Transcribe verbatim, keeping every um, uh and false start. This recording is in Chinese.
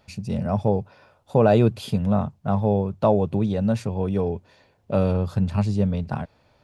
时间，然后后来又停了，然后到我读研的时候又呃很长时间没打。